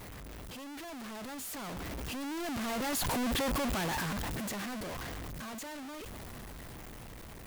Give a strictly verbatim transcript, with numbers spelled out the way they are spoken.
ᱦᱮᱱᱨᱟ virus ᱥᱟᱶ ᱦᱮᱱᱤᱭᱟ virus ᱠᱩᱫ ᱨᱮᱠᱚ ᱯᱟᱲᱟᱜᱼᱟ, ᱡᱟᱦᱟᱸ ᱫᱚ ᱟᱡᱟᱨ ᱦᱚᱭ